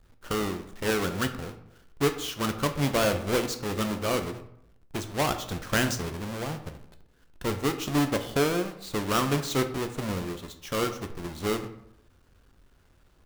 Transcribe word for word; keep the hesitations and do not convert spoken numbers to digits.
curve, hair, and wrinkle, which, when accompanied by a voice goes unregarded, is watched and translated in the labyrinth, till virtually the whole surrounding circle of familiars is charged with the reserve